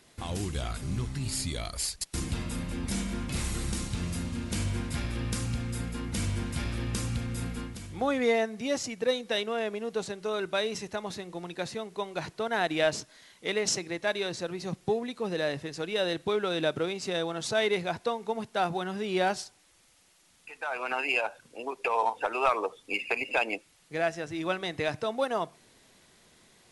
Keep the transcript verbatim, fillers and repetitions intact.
Ahora, noticias. Muy bien, diez y treinta y nueve minutos en todo el país. Estamos en comunicación con Gastón Arias. Él es secretario de Servicios Públicos de la Defensoría del Pueblo de la provincia de Buenos Aires. Gastón, ¿cómo estás? Buenos días. ¿Qué tal? Buenos días. Un gusto saludarlos y feliz año. Gracias, igualmente. Gastón, bueno,